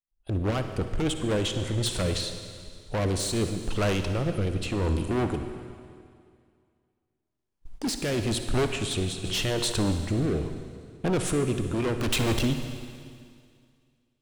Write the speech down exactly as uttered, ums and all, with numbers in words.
and wiped the perspiration from his face while his servant played another overture on the organ. This gave his purchasers a chance to withdraw and afforded a good opportunity